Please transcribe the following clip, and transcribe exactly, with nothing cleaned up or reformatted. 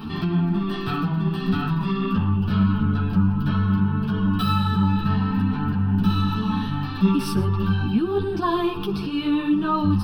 He said, you wouldn't like it here, no, it's